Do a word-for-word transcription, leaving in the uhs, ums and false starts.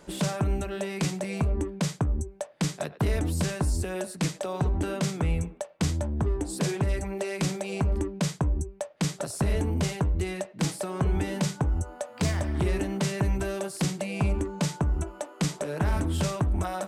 шарындырлегендей әдепсіз сөзге толды мим сөйлегімде келмейді сен не дедің сонымен еріндерің дыбысын дейді бірақ жоқ ма